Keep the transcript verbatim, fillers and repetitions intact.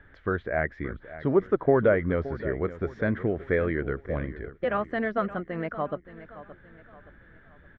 First axiom. So what's the core diagnosis here? What's the central failure they're pointing to? It all centers on something they call the